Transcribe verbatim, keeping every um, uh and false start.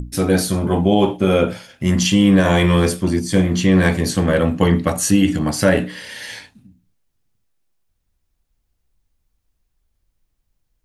adesso un robot in Cina, in un'esposizione in Cina che insomma era un po' impazzito, ma sai,